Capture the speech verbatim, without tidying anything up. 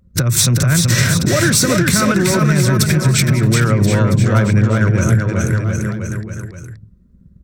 stuff sometimes. What are some of the common road hazards people should be aware of while driving in winter weather?